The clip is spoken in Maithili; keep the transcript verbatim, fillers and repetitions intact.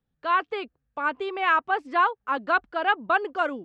कार्तिक! पाँति मे आपस जाउ आ गप्प करब बन्द करू।